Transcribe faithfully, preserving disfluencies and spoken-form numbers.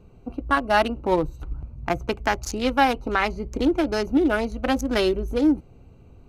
que pagar imposto. A expectativa é que mais de trinta e dois milhões de brasileiros enviem